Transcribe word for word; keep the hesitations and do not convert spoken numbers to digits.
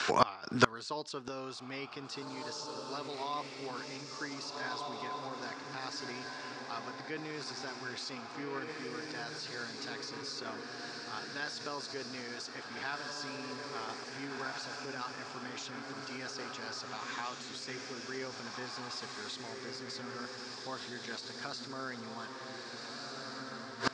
Uh, the results of those may continue to level off or increase as we get more of that capacity. Uh, but the good news is that we're seeing fewer and fewer deaths here in Texas. So uh, that spells good news. If you haven't seen, uh, a few reps have put out information from D S H S about how to safely reopen a business if you're a small business owner or if you're just a customer and you want